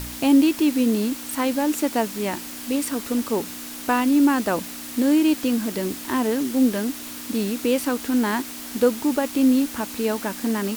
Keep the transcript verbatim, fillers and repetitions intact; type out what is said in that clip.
एनडीटीवीनि साइबाल चेटार्जीआ बे सावथुनखौ बानि मादाव नै रेटिं होदों आरो बुंदों दि बे सावथुना डग्गुबातीनि फाफ्लियाव गाखोनानै